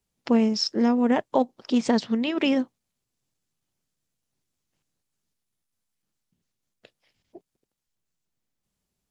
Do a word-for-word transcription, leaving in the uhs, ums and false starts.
pues laboral o quizás un híbrido.